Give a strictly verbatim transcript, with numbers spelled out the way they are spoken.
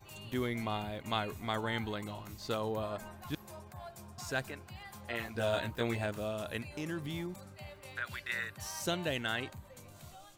doing my my my rambling on. So uh, just a second, and uh, and then we have uh, an interview that we did Sunday night